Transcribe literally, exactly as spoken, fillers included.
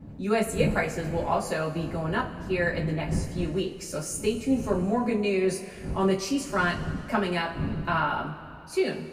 U S D A prices will also be going up here in the next few weeks. So stay tuned for more good news on the cheese front coming up um, soon.